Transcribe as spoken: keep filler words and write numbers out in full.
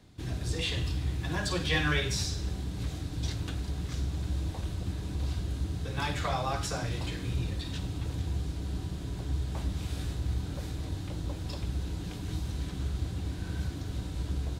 position. And that's what generates the nitrile oxide intermediate.